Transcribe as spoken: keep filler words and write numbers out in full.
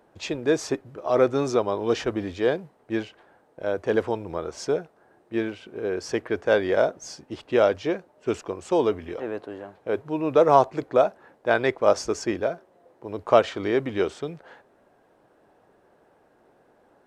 İçinde aradığın zaman ulaşabileceğin bir e, telefon numarası, bir e, sekreterya ihtiyacı söz konusu olabiliyor. Evet hocam. Evet, bunu da rahatlıkla dernek vasıtasıyla bunu karşılayabiliyorsun.